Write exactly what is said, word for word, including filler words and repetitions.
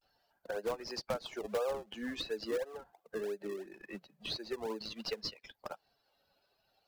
euh, dans les espaces urbains du seizième, euh, des, et du seizième au dix-huitième siècle. Voilà.